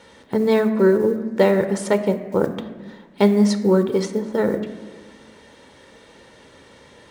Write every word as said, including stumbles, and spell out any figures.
And there grew there a second wood, and this wood is the third.